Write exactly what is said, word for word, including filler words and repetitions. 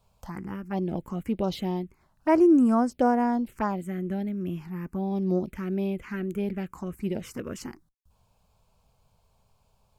طلب و ناکافی باشند، ولی نیاز دارند فرزندان مهربان، معتمد، همدل و کافی داشته باشند.